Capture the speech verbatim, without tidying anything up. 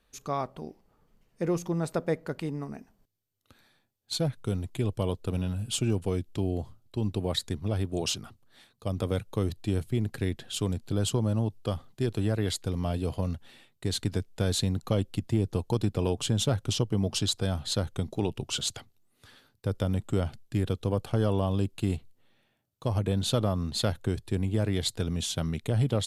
kaatuu. Eduskunnasta Pekka Kinnunen. Sähkön kilpailuttaminen sujuvoituu tuntuvasti lähivuosina. Kantaverkkoyhtiö Fingrid suunnittelee Suomeen uutta tietojärjestelmää, johon keskitettäisiin kaikki tieto kotitalouksien sähkösopimuksista ja sähkön kulutuksesta. Tätä nykyään tiedot ovat hajallaan liki kahdensadan sähköyhtiön järjestelmissä, mikä hidastaa